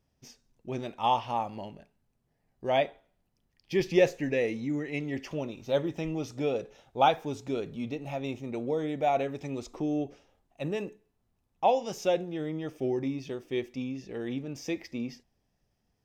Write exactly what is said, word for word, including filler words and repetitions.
with an aha moment, right? Just yesterday, you were in your twenties. Everything was good. Life was good. You didn't have anything to worry about. Everything was cool. And then all of a sudden, you're in your forties or fifties or even sixties.